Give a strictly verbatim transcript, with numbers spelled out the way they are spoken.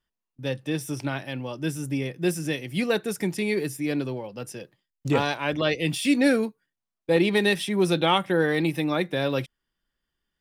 that this does not end well. This is the this is it. If you let this continue, it's the end of the world. That's it. Yeah. I, I'd like, and she knew that even if she was a doctor or anything like that, like